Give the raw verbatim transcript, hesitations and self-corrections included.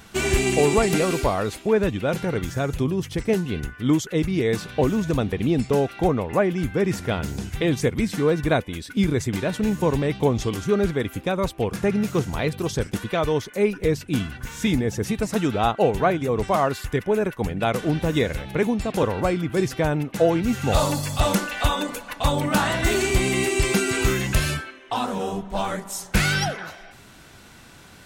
O'Reilly Auto Parts puede ayudarte a revisar tu luz check engine, luz A B S o luz de mantenimiento con O'Reilly Veriscan. El servicio es gratis y recibirás un informe con soluciones verificadas por técnicos maestros certificados A S E. Si necesitas ayuda, O'Reilly Auto Parts te puede recomendar un taller. Pregunta por O'Reilly Veriscan hoy mismo. Oh, oh, oh, O'Reilly Auto Parts.